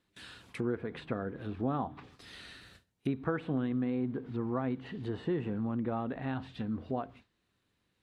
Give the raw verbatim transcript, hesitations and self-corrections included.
terrific start as well. He personally made the right decision when God asked him what